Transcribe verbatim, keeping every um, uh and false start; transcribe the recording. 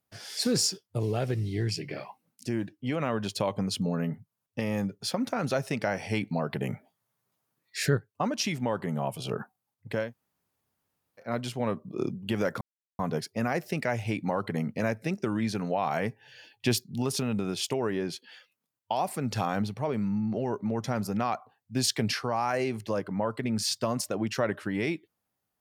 This was eleven years ago. Dude, you and I were just talking this morning, and sometimes I think I hate marketing. Sure. I'm a chief marketing officer, okay? And I just want to give that context. And I think I hate marketing. And I think the reason why, just listening to this story, is oftentimes, and probably more more times than not, this contrived like marketing stunts that we try to create